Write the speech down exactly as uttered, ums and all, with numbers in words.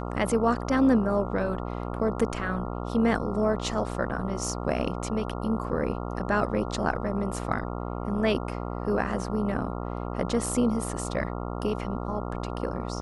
As he walked down the mill road toward the town, he met Lord Chelford on his way to make inquiry about Rachel at Redmond's farm, and Lake, who, as we know, had just seen his sister, gave him all particulars.